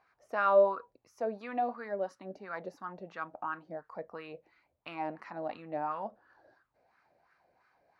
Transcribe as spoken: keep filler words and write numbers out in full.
So, so you know who you're listening to. I just wanted to jump on here quickly and kind of let you know.